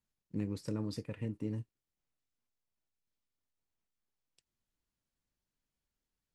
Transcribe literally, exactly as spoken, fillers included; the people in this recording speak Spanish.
Me gusta la música argentina.